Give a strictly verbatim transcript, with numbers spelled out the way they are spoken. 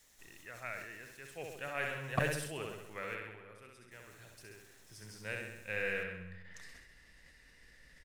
jeg har, jeg, jeg, jeg tror, jeg har, jeg har altid troet, at han kunne være rigtig god. Jeg har også altid gerne vil have til, til Cincinnati. Øh,